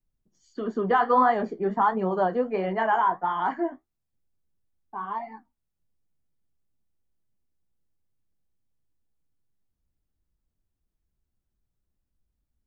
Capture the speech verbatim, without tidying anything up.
暑暑假工啊，有有啥牛的，就给人家打打杂。啥呀？